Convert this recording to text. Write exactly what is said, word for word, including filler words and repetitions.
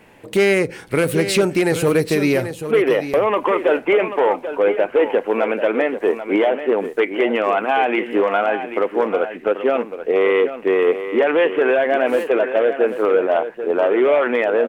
¿Qué reflexión tiene sobre este día? Mire, cuando uno corta el tiempo con esta fecha fundamentalmente y hace un pequeño análisis, un análisis profundo de la situación, este, y a veces le da ganas de meter la cabeza dentro de la, de la vigornia,